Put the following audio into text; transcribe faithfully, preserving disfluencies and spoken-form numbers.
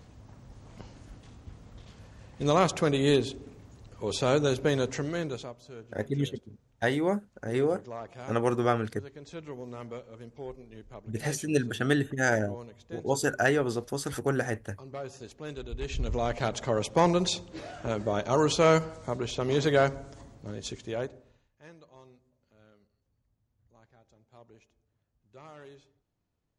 In the last twenty years or so, there's been a tremendous upsurge. أكيد مش أيوة أيوة أنا برضو بعمل كده. بتحس إن البشاميل فيها واصل أيوة بالضبط واصل في كل حتة. On both the splendid edition of Leichhardt's Correspondence uh, by Arusso, published some years ago, nineteen sixty-eight, and on um, Leichhardt's unpublished diaries